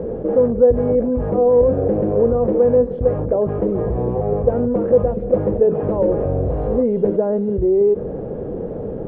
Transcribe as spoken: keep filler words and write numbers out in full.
unser Leben aus. Und auch wenn es schlecht aussieht, dann mache das Beste draus. Liebe dein Leben.